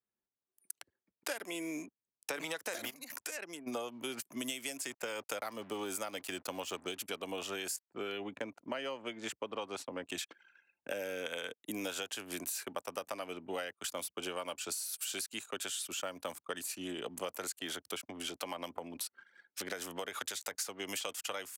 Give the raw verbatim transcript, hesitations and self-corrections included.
Termin... Termin jak termin. Termin jak termin. No, mniej więcej te, te ramy były znane, kiedy to może być. Wiadomo, że jest weekend majowy, gdzieś po drodze są jakieś e, inne rzeczy, więc chyba ta data nawet była jakoś tam spodziewana przez wszystkich, chociaż słyszałem tam w Koalicji Obywatelskiej, że ktoś mówi, że to ma nam pomóc wygrać wybory, chociaż tak sobie myślę od wczoraj w